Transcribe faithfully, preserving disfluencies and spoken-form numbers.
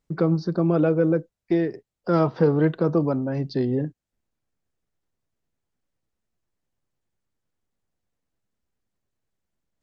कम से कम अलग अलग के फेवरेट का तो बनना ही चाहिए।